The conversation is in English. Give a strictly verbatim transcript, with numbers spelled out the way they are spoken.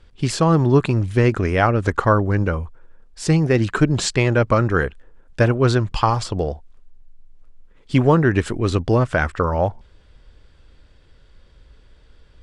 He saw him looking vaguely out of the car window, saying that he couldn't stand up under it, that it was impossible. He wondered if it was a bluff after all.